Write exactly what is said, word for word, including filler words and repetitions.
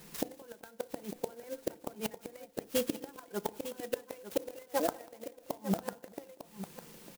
Por lo tanto, se disponen las coordinaciones específicas a propósito de